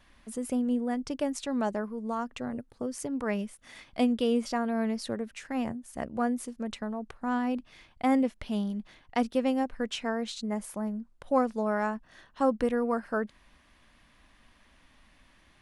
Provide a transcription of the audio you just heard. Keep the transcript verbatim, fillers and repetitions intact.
As Amy leant against her mother, who locked her in a close embrace and gazed on her in a sort of trance, at once of maternal pride and of pain, at giving up her cherished nestling. Poor Laura! How bitter were her